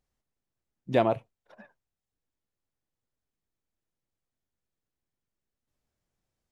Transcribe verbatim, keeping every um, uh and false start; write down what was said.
Llamar.